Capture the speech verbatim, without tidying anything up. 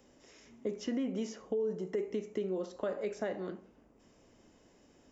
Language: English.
Actually, this whole detective thing was quite excitement.